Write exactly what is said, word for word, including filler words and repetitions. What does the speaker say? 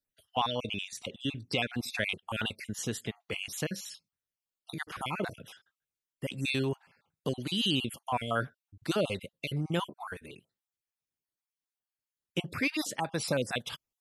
qualities that you demonstrate on a consistent basis that you're proud of, that you believe are good and noteworthy. In previous episodes, I've talked